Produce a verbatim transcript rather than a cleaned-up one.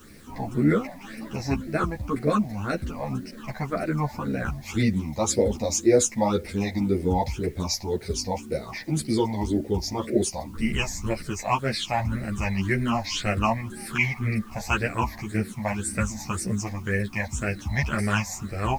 früher, dass er damit begonnen hat und da können wir alle noch von lernen. Frieden, das war auch das erstmal prägende Wort für Pastor Christoph Bersch, insbesondere so kurz nach Ostern. Die ersten Worte des Auferstandenen an seine Jünger, Shalom, Frieden, das hat er aufgegriffen, weil es das ist, was unsere Welt derzeit mit am meisten braucht.